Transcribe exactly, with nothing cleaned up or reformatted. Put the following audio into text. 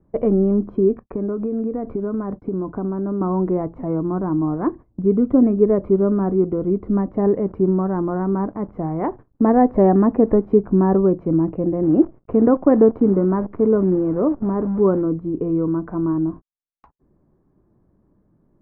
e nyim chik kendo gin gi ratiro mar timo kamano maonge achayo moro amora. Ji duto nigi ratiro mar yudo rit machal e tim moro amora mar achaya, mar achaya maketho chik mar weche makende ni, kendo kwedo timbe mag kelo miero mar buono ji e yo makamano.